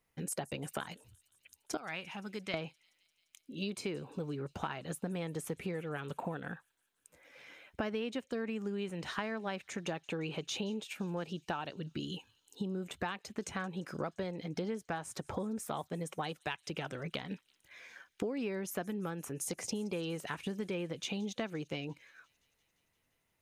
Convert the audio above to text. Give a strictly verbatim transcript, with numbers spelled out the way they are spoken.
and stepping aside. "It's all right. Have a good day." "You too," Louis replied as the man disappeared around the corner. By the age of thirty, Louis's entire life trajectory had changed from what he thought it would be. He moved back to the town he grew up in and did his best to pull himself and his life back together again. Four years, seven months, and sixteen days after the day that changed everything,